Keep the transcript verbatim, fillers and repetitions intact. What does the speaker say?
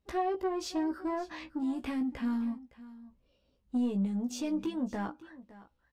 太多想和你探讨，也能签订的